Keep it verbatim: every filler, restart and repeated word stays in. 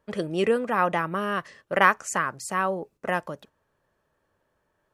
ถึงมีเรื่องราวดราม่ารักสามเศร้าปรากฏ